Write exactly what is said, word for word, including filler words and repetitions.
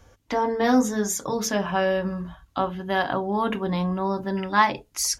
Don Mills is also home of the award-winning Northern Lights